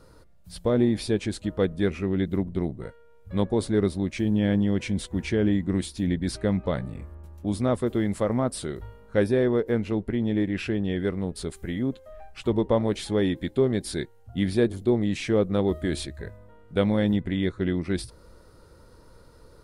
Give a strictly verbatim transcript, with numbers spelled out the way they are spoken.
Спали и всячески поддерживали друг друга. Но после разлучения они очень скучали и грустили без компании. Узнав эту информацию, хозяева Энджел приняли решение вернуться в приют, чтобы помочь своей питомице и взять в дом еще одного песика. Домой они приехали уже с